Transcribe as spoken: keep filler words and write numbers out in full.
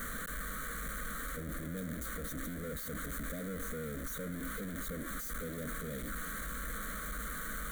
El primer dispositivo certificado fue el Sony Ericsson Xperia Play.